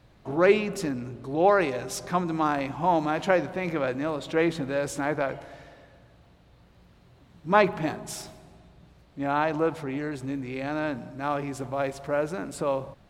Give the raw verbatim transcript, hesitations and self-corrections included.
great and glorious come to my home. I tried to think of an illustration of this, and I thought, Mike Pence. You know, I lived for years in Indiana, and now he's a vice president. So